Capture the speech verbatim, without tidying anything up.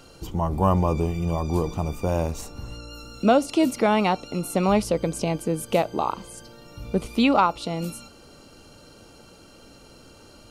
It's my grandmother, you know, I grew up kind of fast. Most kids growing up in similar circumstances get lost, with few options